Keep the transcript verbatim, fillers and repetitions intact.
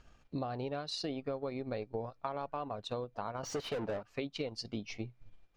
马尼拉是一个位于美国阿拉巴马州达拉斯县的非建制地区。